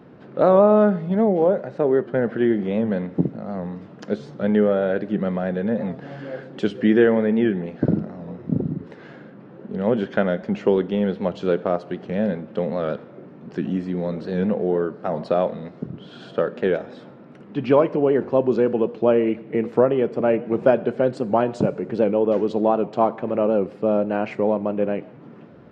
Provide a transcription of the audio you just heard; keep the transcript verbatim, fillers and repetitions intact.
Uh, you know what? I thought we were playing a pretty good game, and um, I, just, I knew I had to keep my mind in it and just be there when they needed me. Um, you know, just kind of control the game as much as I possibly can, and don't let the easy ones in or bounce out and start chaos. Did you like the way your club was able to play in front of you tonight with that defensive mindset? Because I know that was a lot of talk coming out of uh, Nashville on Monday night.